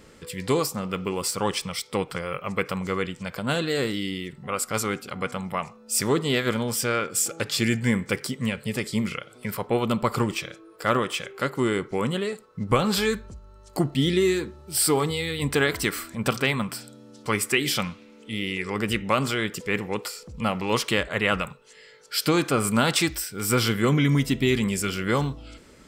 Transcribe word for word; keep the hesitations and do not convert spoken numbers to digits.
видос, надо было срочно что-то об этом говорить на канале и рассказывать об этом вам. Сегодня я вернулся с очередным таким, нет, не таким же, инфоповодом покруче. Короче, как вы поняли, Bungie купили Sony Interactive Entertainment, PlayStation, и логотип Bungie теперь вот на обложке рядом. Что это значит? Заживем ли мы теперь, не заживем?